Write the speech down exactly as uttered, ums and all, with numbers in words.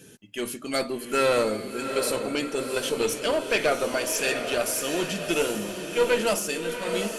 E que eu fico na dúvida do pessoal comentando Last of Us. É uma pegada mais séria de ação ou de drama? Porque eu vejo as cenas, pra mim,